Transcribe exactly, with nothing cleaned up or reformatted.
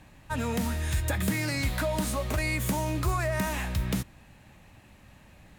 Tak willi kouzlo prý funguje.